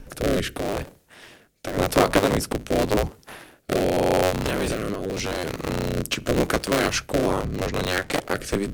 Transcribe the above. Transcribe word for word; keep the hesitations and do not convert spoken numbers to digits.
k tvojej škole, tak na tú akademickú pôdu o, mňa by zaujímalo, že či ponúka tvoja škola možno nejaké aktivity